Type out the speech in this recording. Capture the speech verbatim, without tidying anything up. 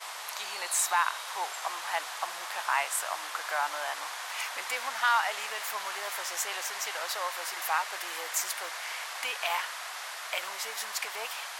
give hende et svar på, om, han, om hun kan rejse, om hun kan gøre noget andet. Men det, hun har alligevel formuleret for sig selv, og sådan set også over for sin far på det her tidspunkt, det er, at hun, hvis hun skal væk